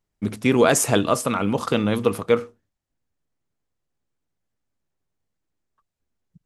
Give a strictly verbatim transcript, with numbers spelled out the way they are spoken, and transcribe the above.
بكتير واسهل اصلا على المخ انه يفضل فاكرها.